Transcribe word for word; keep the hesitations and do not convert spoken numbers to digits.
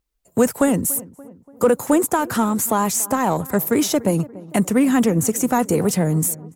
with Quince. Go to quince.com slash style for free shipping and three sixty-five day returns.